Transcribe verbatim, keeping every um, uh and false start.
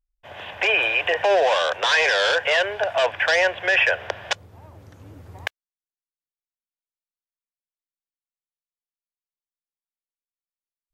Speed four niner, end of transmission.